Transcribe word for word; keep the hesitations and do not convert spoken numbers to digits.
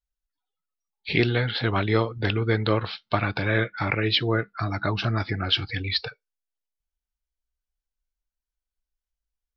Hitler se valió de Ludendorff para atraer a Reichswehr a la causa nacionalsocialista.